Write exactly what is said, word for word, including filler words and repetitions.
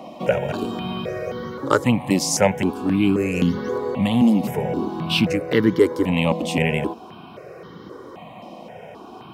that way. I think there's something really meaningful should you ever get given the opportunity to